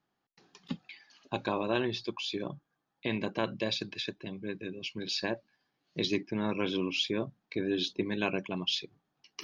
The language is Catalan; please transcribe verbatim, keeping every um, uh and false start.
Acabada la instrucció, en data dèsset de setembre de dos mil set, es dicta una resolució que desestima la reclamació.